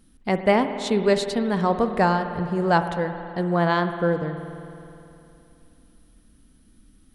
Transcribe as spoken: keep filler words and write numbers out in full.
At that, she wished him the help of God, and he left her and went on further.